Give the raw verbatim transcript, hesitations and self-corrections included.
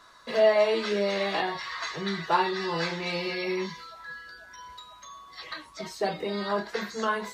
Hey, yeah, I'm finally stepping out of my